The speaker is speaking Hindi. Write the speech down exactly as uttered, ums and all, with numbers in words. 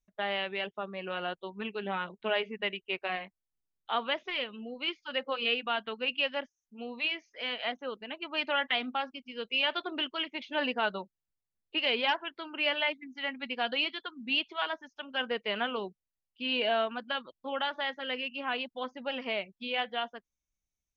बताया अभी अल्फा मेल वाला, तो बिल्कुल हाँ थोड़ा इसी तरीके का है। अब वैसे मूवीज तो देखो यही बात हो गई कि अगर मूवीज ऐसे होते हैं ना कि भाई थोड़ा टाइम पास की चीज होती है, या तो तुम बिल्कुल ही फिक्शनल दिखा दो, ठीक है, या फिर तुम रियल लाइफ इंसिडेंट भी दिखा दो। ये जो तुम बीच वाला सिस्टम कर देते हैं ना लोग, कि अ, मतलब थोड़ा सा ऐसा लगे कि हाँ ये पॉसिबल है, किया जा सकता